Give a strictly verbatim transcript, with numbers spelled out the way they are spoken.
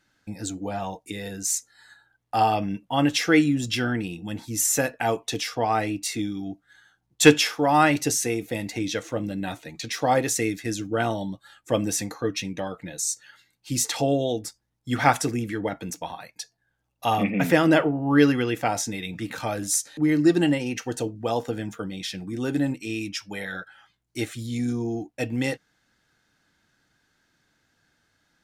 as well is um, on Atreyu's journey when he's set out to try to to try to save Fantasia from the nothing, to try to save his realm from this encroaching darkness. He's told, you have to leave your weapons behind. Um, mm-hmm. I found that really, really fascinating because we live in an age where it's a wealth of information. We live in an age where if you admit